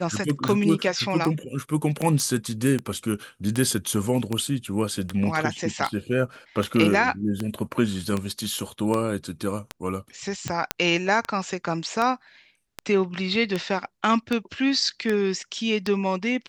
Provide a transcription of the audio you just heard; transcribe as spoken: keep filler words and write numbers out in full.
dans Je peux, cette je peux, je peux, communication-là. compre- je peux comprendre cette idée parce que l'idée, c'est de se vendre aussi, tu vois, c'est de montrer Voilà, ce que c'est tu ça. sais faire parce Et que là, les entreprises, ils investissent sur toi, et cetera. Voilà. c'est ça. Et là, quand c'est comme ça, tu es obligé de faire un peu plus que ce qui est demandé